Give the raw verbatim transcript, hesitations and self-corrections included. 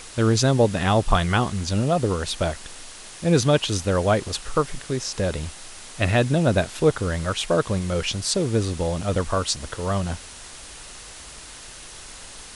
They resembled the Alpine mountains in another respect, inasmuch as their light was perfectly steady, and had none of that flickering or sparkling motion so visible in other parts of the corona.